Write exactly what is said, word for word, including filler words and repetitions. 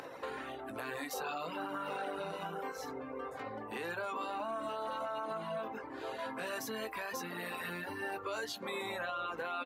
एहसास ये रवाब ऐसे कैसे पश्मीना